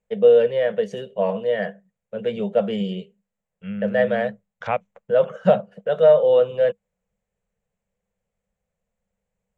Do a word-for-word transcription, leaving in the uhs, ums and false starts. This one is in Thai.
ไอ้เบอร์เนี่ยไปซื้อของเนี่ยมันไปอยู่กระบี่อืจำได้ไหมมครับแล้วก็แล้วก็โอนเงิน